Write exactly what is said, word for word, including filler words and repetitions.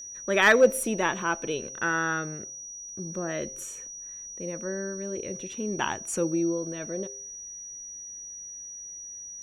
Like, I would see that happening, um, but they never really entertained that, so we will never know.